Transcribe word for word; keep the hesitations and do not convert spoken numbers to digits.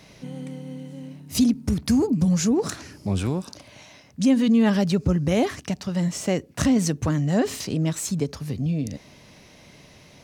Philippe Poutou, bonjour. Bonjour. Bienvenue à Radio Paul Bert, quatre-vingt-treize point neuf, et merci d'être venu